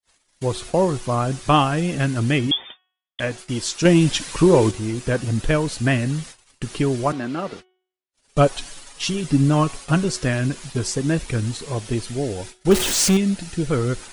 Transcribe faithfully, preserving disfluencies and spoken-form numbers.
was horrified by and amazed at the strange cruelty that impels men to kill one another. But she did not understand the significance of this war, which seemed to her